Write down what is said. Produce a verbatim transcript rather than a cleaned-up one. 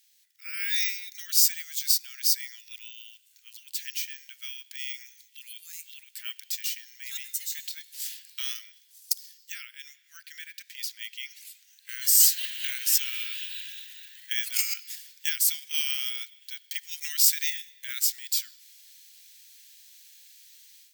I, North City, was just noticing a little, a little tension developing, a little, oh little competition, maybe. Competition. Um, yeah, and we're committed to peacemaking, as, as, uh, and, uh, yeah, so, uh, the people of North City asked me to